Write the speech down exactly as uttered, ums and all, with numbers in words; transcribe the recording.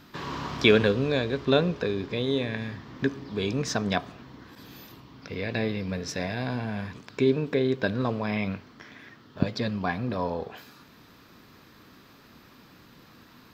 chịu ảnh hưởng rất lớn từ cái nước biển xâm nhập. Thì ở đây thì mình sẽ kiếm cái tỉnh Long An ở trên bản đồ.